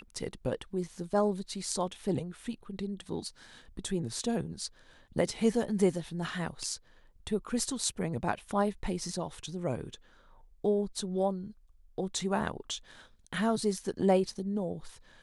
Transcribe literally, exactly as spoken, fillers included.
constructed, but with the velvety sod filling frequent intervals between the stones, led hither and thither from the house, to a crystal spring about five paces off to the road, or to one or two out, houses that lay to the north,